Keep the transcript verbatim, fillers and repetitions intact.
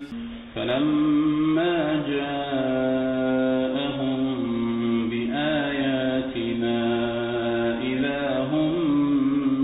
فلما جاءهم بآياتنا إذا هم